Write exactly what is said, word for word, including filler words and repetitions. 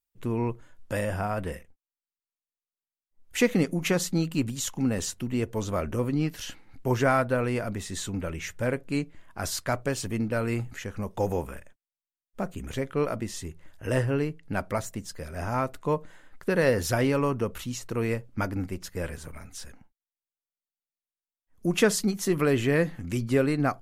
titul P H D. Všechny účastníky výzkumné studie pozval dovnitř, požádali, aby si sundali šperky a z kapes vyndali všechno kovové. Pak jim řekl, aby si lehli na plastické lehátko, které zajelo do přístroje magnetické rezonance. Účastníci v leže viděli na